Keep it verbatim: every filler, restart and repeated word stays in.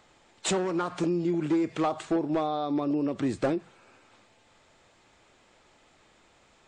tsy ao anatin'io le plateforme manona président